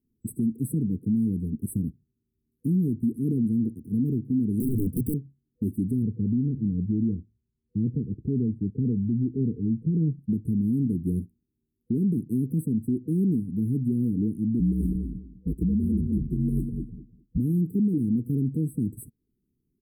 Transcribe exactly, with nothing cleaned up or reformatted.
cikin ƙasar da kuma wajen ƙasar. An haifi Adam Zango a ƙaramar hukumar Zango da Fitar da ke jihar Kaduna a Najeriya a watan Oktoba shekarar dubu ɗaya da ɗari tara da tamanin da biyar, wanda ya kasance ɗaya ne da Hajiya Yalo Abdullahi da kuma Malam Abdullahi. Bayan kammala makarantar sa